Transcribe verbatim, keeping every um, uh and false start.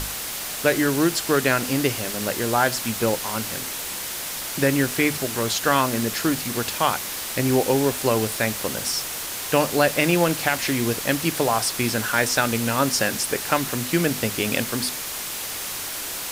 Let your roots grow down into him, and let your lives be built on him. Then your faith will grow strong in the truth you were taught, and you will overflow with thankfulness. Don't let anyone capture you with empty philosophies and high-sounding nonsense that come from human thinking and from